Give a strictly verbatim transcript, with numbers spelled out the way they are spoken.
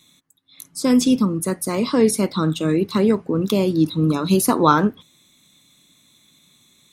上次同侄仔去石塘咀體育館嘅兒童遊戲室玩